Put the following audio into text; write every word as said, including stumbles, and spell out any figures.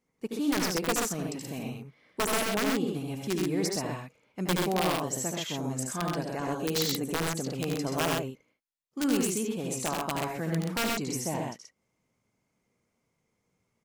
The Keenan's biggest claim to fame was that one evening a few years back, and before all the sexual misconduct allegations against him came to light, Louis C K stopped by for an impromptu set.